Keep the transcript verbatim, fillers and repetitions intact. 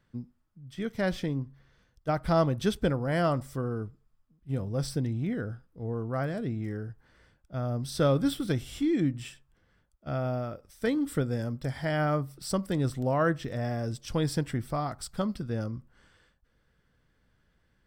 geocaching dot com had just been around for, you know, less than a year or right at a year. Um, so this was a huge uh, thing for them to have something as large as twentieth Century Fox come to them.